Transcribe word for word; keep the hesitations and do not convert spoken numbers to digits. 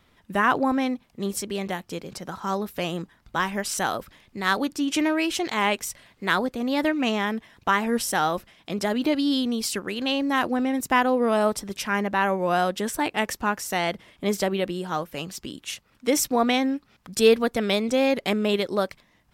That woman needs to be inducted into the Hall of Fame by herself, not with D-Generation X, not with any other man, by herself. And W W E needs to rename that Women's Battle Royal to the China Battle Royal, just like X-Pac said in his W W E Hall of Fame speech. This woman did what the men did and made it look